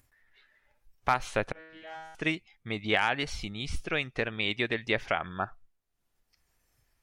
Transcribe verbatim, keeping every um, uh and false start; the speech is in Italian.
Passa tra i pilastri mediale, sinistro e intermedio del diaframma.